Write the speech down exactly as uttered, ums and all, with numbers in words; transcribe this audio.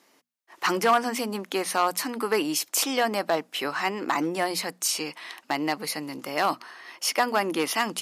방정원 선생님께서 천구백이십칠 년에 발표한 만년 셔츠 만나보셨는데요. 시간 관계상